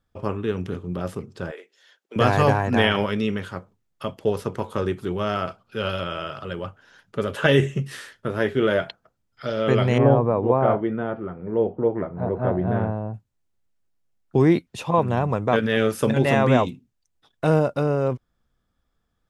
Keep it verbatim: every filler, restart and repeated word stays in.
พล็อตเรื่องเผื่อคุณบาสสนใจคุณบาได้สชอบได้ได้แนวไอ้นี่ไหมครับอ post apocalypse หรือว่าเอ่ออะไรวะภาษาไทยภาษาไทยคืออะไรอะเอ่อเป็นแนหลังโลกวแบบว่าโลกาวินาศหลังโลกโลกหลังอ่าโลอ่าอ่ากาวินาศอุ๊ยชอบอืมนะเหมือนแบบแนวแนวซอมแนวแนวแบบบุกซอมบี้เออเออ